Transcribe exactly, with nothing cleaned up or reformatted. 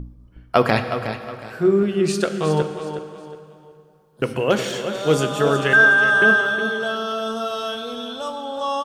Okay, okay, okay. Who used to own the Bush? Was it George A.